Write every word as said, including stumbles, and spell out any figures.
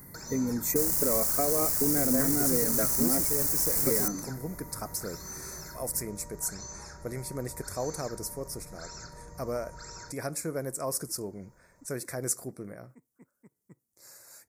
En el show trabajaba una hermana de Dagmar que rumgetrapselt auf Zehenspitzen, weil ich mich immer nicht getraut habe, das vorzuschlagen. Aber die Handschuhe werden jetzt ausgezogen. Jetzt habe ich keine Skrupel mehr.